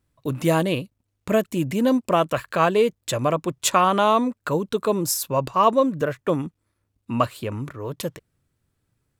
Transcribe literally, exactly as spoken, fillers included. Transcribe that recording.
उद्याने प्रतिदिनं प्रातःकाले चमरपुच्छानां कौतुकं स्वभावं द्रष्टुं मह्यं रोचते।